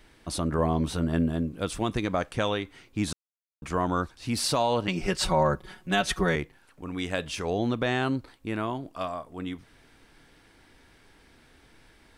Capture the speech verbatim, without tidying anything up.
on drums, and, and, and that's one thing about Kelly. He's a drummer. He's solid, and he hits hard, and that's great. When we had Joel in the band, you know, uh, when you